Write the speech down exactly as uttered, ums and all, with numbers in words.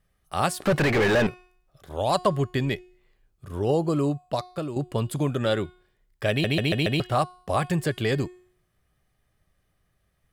ఆస్పత్రికి వెళ్ళాను, రోత పుట్టింది. రోగులు పక్కలు పంచుకుంటున్నారు, కనీస భద్రత పాటించట్లేదు.